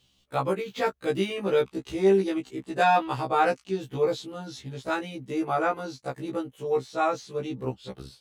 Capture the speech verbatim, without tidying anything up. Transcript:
کبڈی چھےٚ اکھ قدیم رٲبطہٕ کھیل ییٚمِچ ابتدا مہابھارت کِس دورس منٛز ہندوستانی دیومالا منٛز تقریباً ژور ساس ؤری برٛونٛہہ سپٕز۔